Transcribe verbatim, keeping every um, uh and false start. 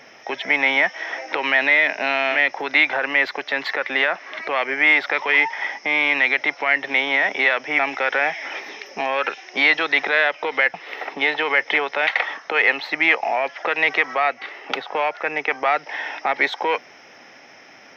कुछ भी नहीं है। तो मैंने आ, मैं खुद ही घर में इसको चेंज कर लिया। तो अभी भी इसका कोई नेगेटिव पॉइंट नहीं है, ये अभी काम कर रहा है। और ये जो दिख रहा है आपको बैट ये जो बैटरी होता है, तो एमसीबी ऑफ करने के बाद इसको ऑफ करने के बाद आप इसको